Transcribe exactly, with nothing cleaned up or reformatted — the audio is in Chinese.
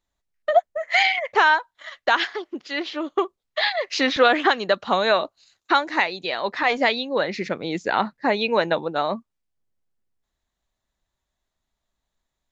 他答案之书是说让你的朋友慷慨一点。我看一下英文是什么意思啊？看英文能不能